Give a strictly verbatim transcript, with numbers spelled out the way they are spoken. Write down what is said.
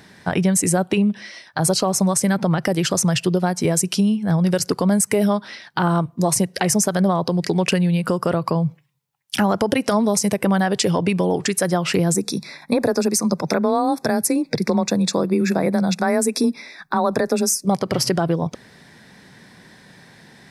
A idem si za tým a začala som vlastne na to makať, išla som aj študovať jazyky na Univerzitu Komenského a vlastne aj som sa venovala tomu tlmočeniu niekoľko rokov. Ale popri tom vlastne také moje najväčšie hobby bolo učiť sa ďalšie jazyky. Nie preto, že by som to potrebovala v práci, pri tlmočení človek využíva jeden až dva jazyky, ale preto, že ma to proste bavilo.